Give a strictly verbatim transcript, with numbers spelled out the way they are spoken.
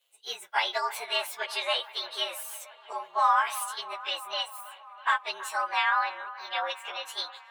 is vital to this, which is, I think, is lost in the business up until now, and, you know, it's going to take